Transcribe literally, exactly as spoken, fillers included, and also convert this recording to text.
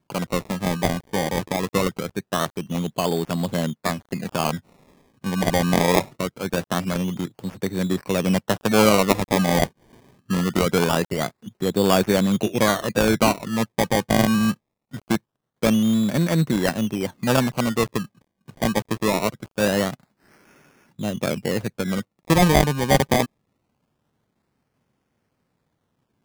konfliktin danssuorossa oli selkeästi päässyt niinku paluu semmoseen tanssimisaan. Niinku Madonnalla oikeastaan niinku, kun se teki sen diskolevin, että tässä voi olla vähän samalla niinku tietynlaisia, tietynlaisia niinku uratöitä, mutta tota, sitten en, en tiedä, en tiedä. Molemmathan on tietysti fantastisia artisteja ja näin päin pois, että en mä nyt kuten laadun vertaan